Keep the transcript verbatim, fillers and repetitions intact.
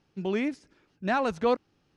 beliefs. Now let's go